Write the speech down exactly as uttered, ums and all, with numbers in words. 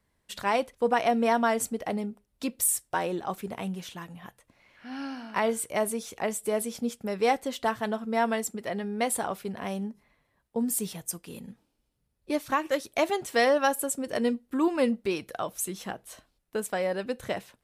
Streit, wobei er mehrmals mit einem Gipsbeil auf ihn eingeschlagen hat. Als er sich, als der sich nicht mehr wehrte, stach er noch mehrmals mit einem Messer auf ihn ein, um sicher zu gehen. Ihr fragt euch eventuell, was das mit einem Blumenbeet auf sich hat. Das war ja der Betreff.